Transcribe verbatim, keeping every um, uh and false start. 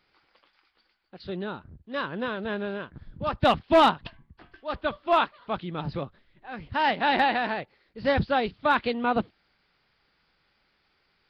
Actually, nah. Nah, nah, nah, nah, nah. What the fuck? What the fuck? Fuck you, Maxwell. Uh, hey, hey, hey, hey, hey. This episode is fucking mother...